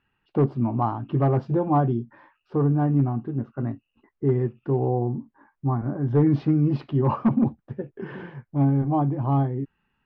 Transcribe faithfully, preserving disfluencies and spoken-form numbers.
一つのまあ気晴らしでもあり、それなりになんていうんですかね、えー、っと、まあ、全身意識を持って、えー、まあで、はい。